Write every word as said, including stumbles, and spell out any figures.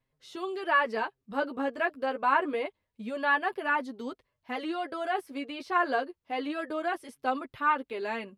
शुंग राजा भगभद्रक दरबारमे यूनानक राजदूत हेलिओडोरस विदिशा लग हेलिओडोरस स्तम्भ ठाढ़ कयलनि।